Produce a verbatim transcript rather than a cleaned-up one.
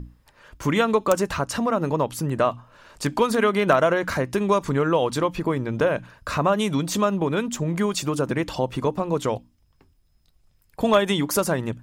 불의한 것까지 다 참으라는 건 없습니다. 집권 세력이 나라를 갈등과 분열로 어지럽히고 있는데 가만히 눈치만 보는 종교 지도자들이 더 비겁한 거죠. 콩아이디 육사사이 님,